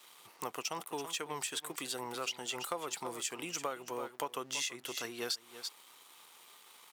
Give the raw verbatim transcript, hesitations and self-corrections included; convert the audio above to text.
Na początku chciałbym się skupić, zanim zacznę dziękować, mówić o liczbach, bo po to dzisiaj tutaj jest.